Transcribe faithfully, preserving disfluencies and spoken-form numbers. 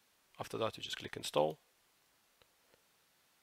After that, you just click install.